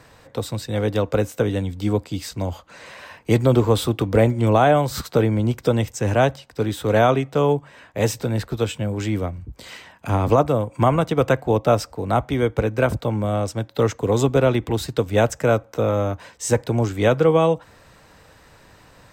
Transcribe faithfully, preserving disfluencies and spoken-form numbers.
To som si nevedel predstaviť ani v divokých snoch. Jednoducho sú tu Brand New Lions, s ktorými nikto nechce hrať, ktorí sú realitou a ja si to neskutočne užívam. A Vlado, mám na teba takú otázku. Na pive pred draftom sme to trošku rozoberali, plus si to viackrát si sa k tomu už vyjadroval.